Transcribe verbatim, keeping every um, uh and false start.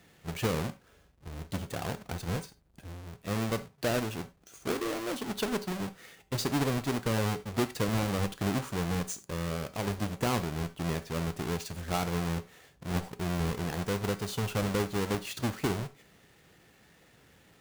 Zo, digitaal uiteraard. Uh, en wat daar dus het voordeel aan was, om het zo te noemen, is dat iedereen natuurlijk al dik twee maanden had kunnen oefenen met uh, alles digitaal doen. Want je merkte wel met de eerste vergaderingen nog in, uh, in Eindhoven dat het soms wel een beetje, een beetje stroef ging.